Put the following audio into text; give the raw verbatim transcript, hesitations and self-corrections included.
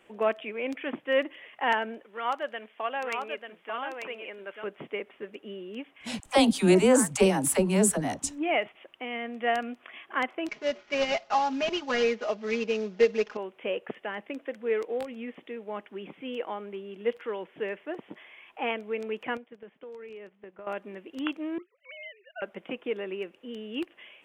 got you interested, um, rather than following, rather than dancing in the footsteps of Eve. Thank you. It is dancing, isn't it? Yes, and um, I think that there are many ways of reading biblical text. I think that we're all used to what we see on the literal surface, and when we come to the story of the Garden of Eden, particularly of Eve,